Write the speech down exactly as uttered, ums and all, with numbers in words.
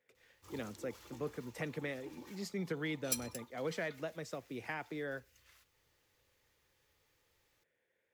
you know, it's like the book of the Ten Commandments. You just need to read them, I think. I wish I had let myself be happier.